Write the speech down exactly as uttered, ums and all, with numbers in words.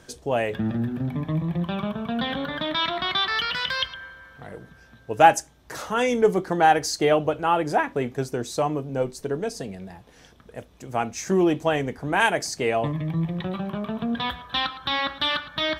Just play. All right. Well, that's kind of a chromatic scale, but not exactly, because there's some of notes that are missing in that. If, if I'm truly playing the chromatic scale,